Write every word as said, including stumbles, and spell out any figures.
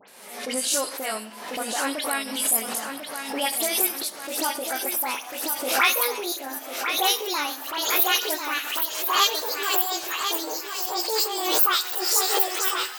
is a short film from the Underground Youth Centre. We have chosen the topic of respect. As young people, we go through life and accept the fact that everything has an impact on you, and give them the respect and show them respect.